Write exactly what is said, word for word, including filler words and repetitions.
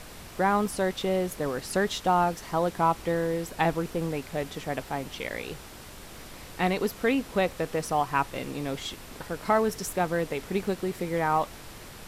ground searches, there were search dogs, helicopters, everything they could to try to find Sherry. And it was pretty quick that this all happened. You know, she, her car was discovered. They pretty quickly figured out